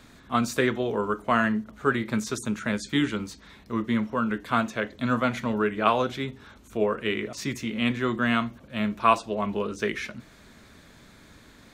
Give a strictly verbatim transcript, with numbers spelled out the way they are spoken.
unstable or requiring pretty consistent transfusions, it would be important to contact interventional radiology for a C T angiogram and possible embolization.